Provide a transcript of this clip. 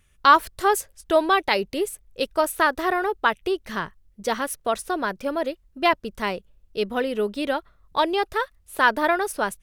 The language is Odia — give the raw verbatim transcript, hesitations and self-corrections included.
ଆଫଥସ ସ୍ଟୋମାଟାଇଟିସ୍ ଏକ ସାଧାରଣ ପାଟି ଘା ଯାହା ସ୍ପର୍ଶ ମାଧ୍ୟମରେ ବ୍ୟାପିଥାଏ, ଏଭଳି ରୋଗୀର ଅନ୍ୟଥା ସାଧାରଣ ସ୍ୱାସ୍ଥ୍ୟ